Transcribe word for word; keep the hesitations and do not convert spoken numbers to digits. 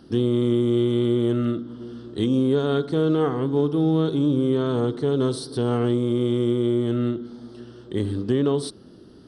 إياك نعبد وإياك نستعين اهدنا